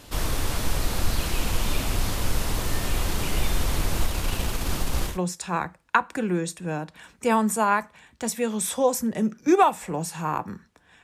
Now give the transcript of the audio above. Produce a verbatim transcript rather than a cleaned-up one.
Überflusstag abgelöst wird, der uns sagt, dass wir Ressourcen im Überfluss haben.